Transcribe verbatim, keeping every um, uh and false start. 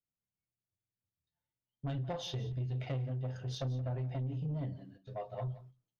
Mae'n bosib bydd y ceir yn dechrau symud ar ei pen ei hunain yn y dyfodol.